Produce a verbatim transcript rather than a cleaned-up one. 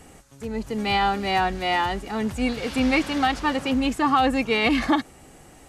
Sie möchte mehr und mehr und mehr. Und sie, sie möchte manchmal, dass ich nicht zu Hause gehe.